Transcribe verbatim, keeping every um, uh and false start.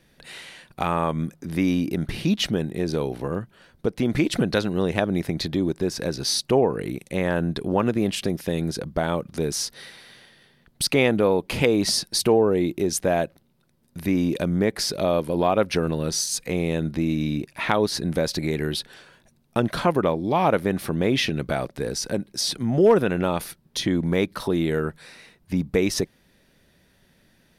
Um, the impeachment is over, but the impeachment doesn't really have anything to do with this as a story. And one of the interesting things about this scandal, case, story is that the a mix of a lot of journalists and the House investigators uncovered a lot of information about this, and more than enough to make clear the basic